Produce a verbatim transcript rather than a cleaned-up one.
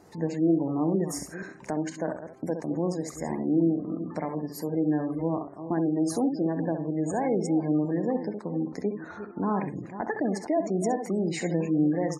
ты даже не был на улице, потому что в этом возрасте они проводят все время в маминой сумке, иногда вылезая из нее, но вылезают только внутри нарнии. А так они спят, едят и еще даже не играют с